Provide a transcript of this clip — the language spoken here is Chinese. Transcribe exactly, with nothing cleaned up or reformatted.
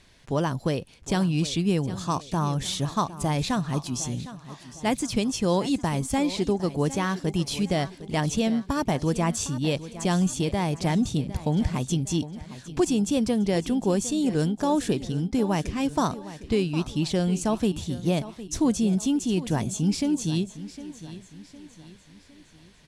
博览会将于十月五号到十号在上海举行，来自全球一百三十多个国家和地区的两千八百多家企业将携带展品同台竞技，不仅见证着中国新一轮高水平对外开放，对于提升消费体验、促进经济转型升级